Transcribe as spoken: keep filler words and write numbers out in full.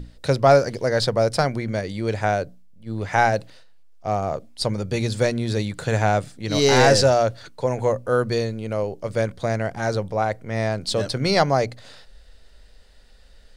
because by like, like I said, by the time we met, you had had you had uh, some of the biggest venues that you could have, you know, yeah. as a quote unquote urban, you know, event planner, as a black man. So yep. to me, I'm like,